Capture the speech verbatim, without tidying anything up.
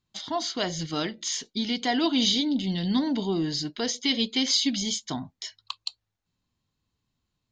Françoise Voltz, il est à l'origine d'une nombreuse postérité subsistante.